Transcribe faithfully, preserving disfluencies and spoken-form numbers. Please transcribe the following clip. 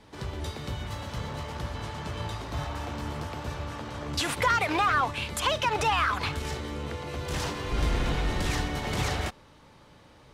You've got him now! Take him down!